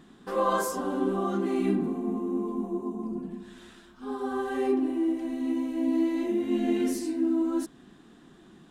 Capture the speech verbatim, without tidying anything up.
Cross a lonely moon, I miss you.